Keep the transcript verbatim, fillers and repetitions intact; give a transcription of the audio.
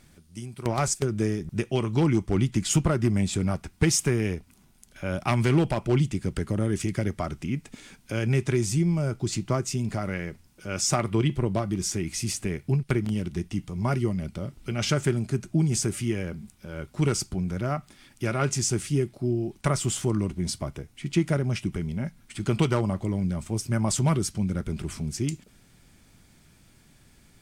Dintr-o astfel de, de orgoliu politic supradimensionat peste uh, anvelopa politică pe care o are fiecare partid, uh, ne trezim uh, cu situații în care uh, s-ar dori probabil să existe un premier de tip marionetă, în așa fel încât unii să fie uh, cu răspunderea, iar alții să fie cu trasul sforilor prin spate. Și cei care mă știu pe mine, știu că întotdeauna acolo unde am fost, mi-am asumat răspunderea pentru funcții,